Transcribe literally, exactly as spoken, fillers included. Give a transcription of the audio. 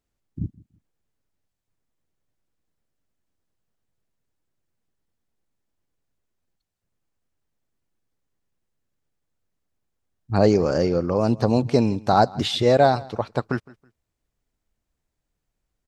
ايوه ايوه، اللي هو انت ممكن تعدي الشارع تروح تاكل